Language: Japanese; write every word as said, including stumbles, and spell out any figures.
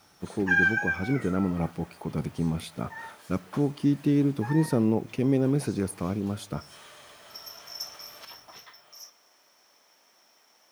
講義で僕は初めて生のラップを聞くことができました。ラップを聞いているとフニさんの懸命なメッセージが伝わりました。